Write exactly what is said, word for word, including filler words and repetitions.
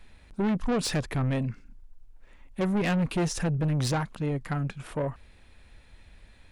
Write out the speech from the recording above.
The reports had come in. Every anarchist had been exactly accounted for.